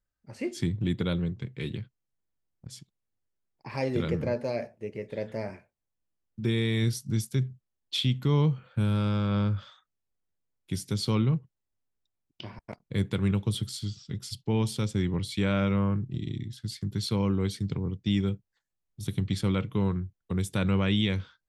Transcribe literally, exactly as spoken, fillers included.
¿Así? Sí, literalmente, ella, así, Ajá, ¿y de qué literalmente. trata? ¿De qué trata? De, es- de este chico ah, que está solo, Ajá. eh, terminó con su ex, ex esposa, se divorciaron y se siente solo, es introvertido, hasta que empieza a hablar con, con esta nueva I A.